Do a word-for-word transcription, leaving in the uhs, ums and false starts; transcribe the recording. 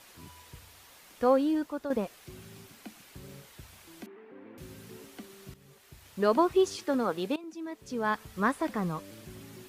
ということで、ロボフィッシュとのリベンジマッチはまさかの